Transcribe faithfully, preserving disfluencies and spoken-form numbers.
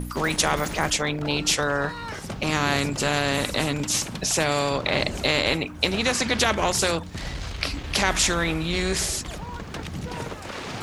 great job of capturing nature, and uh, and so and and he does a good job also c- capturing youth